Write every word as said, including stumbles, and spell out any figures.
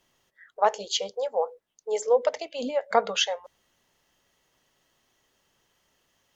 В отличие от него, не злоупотребили радушием